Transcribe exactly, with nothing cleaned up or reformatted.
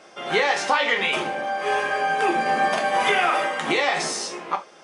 Yes, tiger knee. Yes.